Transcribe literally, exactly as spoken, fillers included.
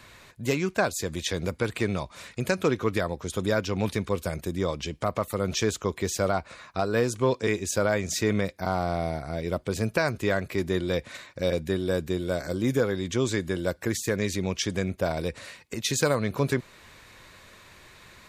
di aiutarsi a vicenda, perché no? Intanto ricordiamo questo viaggio molto importante di oggi, Papa Francesco che sarà a Lesbo e sarà insieme a, ai rappresentanti anche del, eh, del, del leader religiosi del cristianesimo occidentale, e ci sarà un incontro